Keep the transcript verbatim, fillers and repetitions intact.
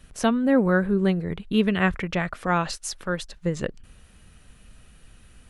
Some there were who lingered even after Jack Frost's first visit.